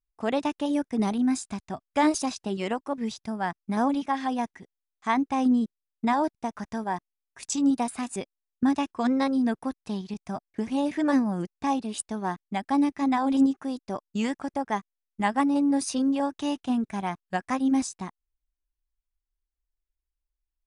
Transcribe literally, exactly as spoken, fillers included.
これだけ良くなりましたと感謝して喜ぶ人は治りが早く、反対に治ったことは口に出さず、まだこんなに残っていると不平不満を訴える人はなかなか治りにくいということが長年の診療経験から分かりました。